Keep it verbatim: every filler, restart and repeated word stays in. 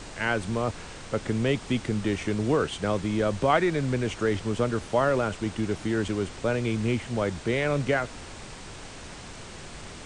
asthma uh, can make the condition worse. Now, the uh, Biden administration was under fire last week due to fears it was planning a nationwide ban on gas